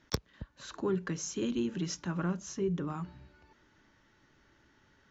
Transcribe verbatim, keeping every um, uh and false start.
сколько серий в реставрации два